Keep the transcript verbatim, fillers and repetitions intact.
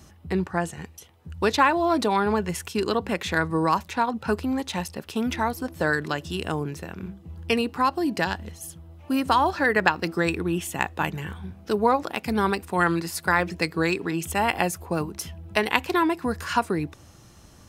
and present, which I will adorn with this cute little picture of a Rothschild poking the chest of King Charles the Third like he owns him. And he probably does. We've all heard about the Great Reset by now. The World Economic Forum described the Great Reset as, quote, an economic recovery